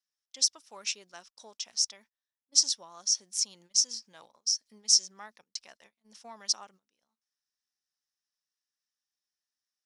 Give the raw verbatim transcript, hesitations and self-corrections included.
Just before she had left Colchester, Missus Wallace had seen Missus Knowles and Missus Markham together in the former's automobile.